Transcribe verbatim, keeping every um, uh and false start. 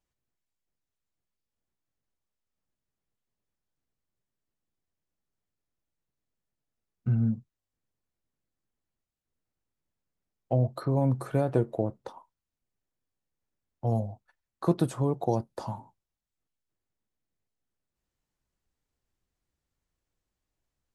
음, 어, 그건 그래야 될 것 같아. 어, 그것도 좋을 것 같아.